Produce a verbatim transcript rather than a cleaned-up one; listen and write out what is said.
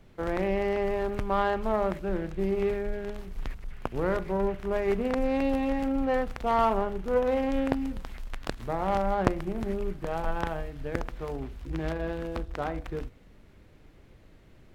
and my mother dear were both laid in their solemn grave by him who died their soul's I could